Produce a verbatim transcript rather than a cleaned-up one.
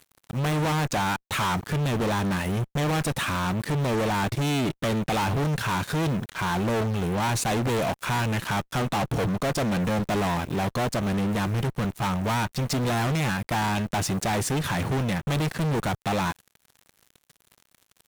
ไม่ว่าจะถามขึ้นในเวลาไหนไม่ว่าจะถามขึ้นในเวลาที่เป็นตลาดหุ้นขาขึ้นขาลงหรือว่าไซด์เวย์ออกข้างนะครับคำตอบผมก็จะเหมือนเดิมตลอดแล้วก็จะมาเน้นย้ำให้ทุกคนฟังว่าจริงๆแล้วเนี่ยการตัดสินใจซื้อขายหุ้นเนี่ยไม่ได้ขึ้นอยู่กับตลาด